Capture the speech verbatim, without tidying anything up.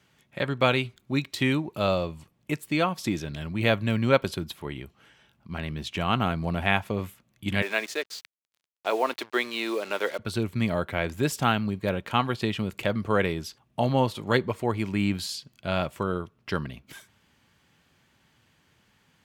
Hey everybody, week two of It's the Off Season, and we have no new episodes for you. My name is John. I'm one half of United ninety-six. I wanted to bring you another episode from the archives. This time we've got a conversation with Kevin Paredes almost right before he leaves uh, for Germany.